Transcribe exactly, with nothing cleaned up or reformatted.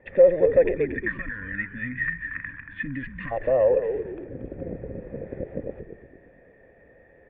It doesn't look like it needs a cutter or anything. It should just pop out.